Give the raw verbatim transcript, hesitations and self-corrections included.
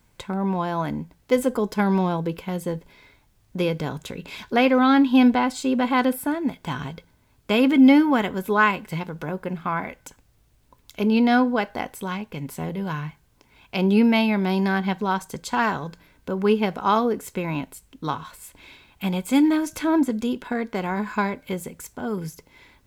turmoil and physical turmoil because of the adultery. Later on, he and Bathsheba had a son that died. David knew what it was like to have a broken heart. And you know what that's like, and so do I. And you may or may not have lost a child, but we have all experienced loss. And it's in those times of deep hurt that our heart is exposed.